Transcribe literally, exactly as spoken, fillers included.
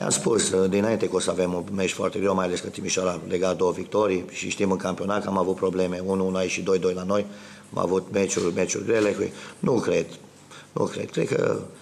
Am spus dinainte că o să avem un meci foarte greu, mai ales că Timișoara a legat două victorii și știm în campionat că am avut probleme, unu unu și doi doi la noi, am avut meciuri, meciuri grele, nu cred, nu cred, cred că